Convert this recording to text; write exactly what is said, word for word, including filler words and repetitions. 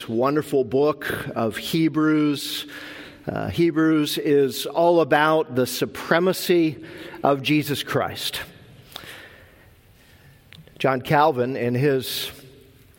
Wonderful book of Hebrews. Uh, Hebrews is all about the supremacy of Jesus Christ. John Calvin, in his